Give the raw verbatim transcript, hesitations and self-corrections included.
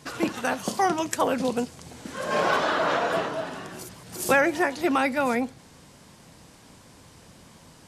Speak to that horrible colored woman. Where exactly am I going?